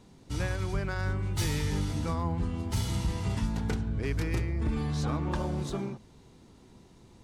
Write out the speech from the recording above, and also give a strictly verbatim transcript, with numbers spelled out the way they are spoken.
And when I'm dead and gone, maybe some lonesome